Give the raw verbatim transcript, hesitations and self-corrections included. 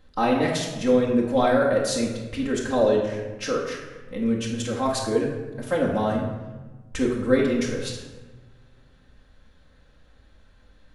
I next joined the choir at Saint Peter's College Church, in which Mister Hawksgood, a friend of mine, took great interest.